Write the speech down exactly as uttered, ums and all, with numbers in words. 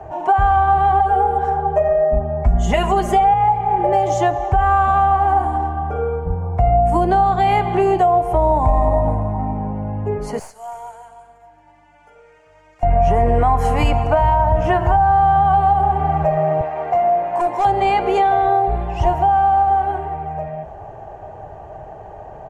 Pars, je vous aime et je pars. Vous n'aurez plus d'enfants ce soir. Je ne m'enfuis pas, je vole. Comprenez bien, je vole.